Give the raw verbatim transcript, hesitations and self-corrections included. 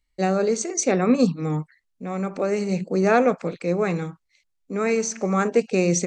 La adolescencia lo mismo, no, no podés descuidarlos porque, bueno, no es como antes que se